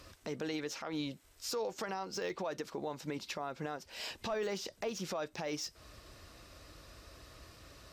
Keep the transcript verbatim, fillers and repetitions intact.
I believe is how you sort of pronounce it. Quite a difficult one for me to try and pronounce. Polish, eighty-five pace.